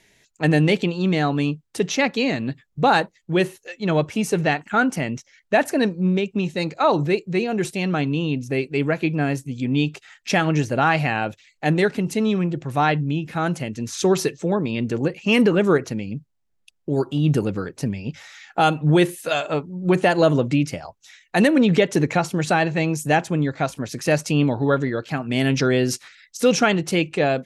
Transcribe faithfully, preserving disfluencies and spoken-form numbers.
And then they can email me to check in, but with, you know, a piece of that content, that's going to make me think, oh, they they understand my needs. They they recognize the unique challenges that I have, and they're continuing to provide me content and source it for me and deli- hand deliver it to me, or e-deliver it to me um, with uh, with that level of detail. And then when you get to the customer side of things, that's when your customer success team or whoever your account manager is still trying to take uh,